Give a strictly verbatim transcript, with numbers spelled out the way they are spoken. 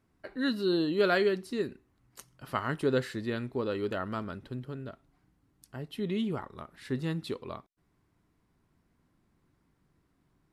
日子越来越近，反而觉得时间过得有点慢慢吞吞的。哎，距离远了，时间久了，